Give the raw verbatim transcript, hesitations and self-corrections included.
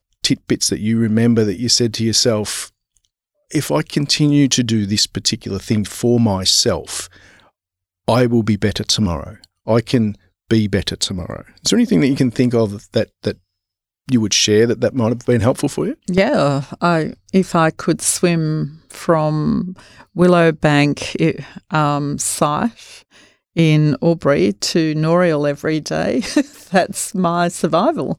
tidbits that you remember that you said to yourself, if I continue to do this particular thing for myself, I will be better tomorrow. I can be better tomorrow. Is there anything that you can think of that that you would share that that might have been helpful for you? Yeah. I if I could swim from Willowbank um, site in Albury to Noriel every day, that's my survival.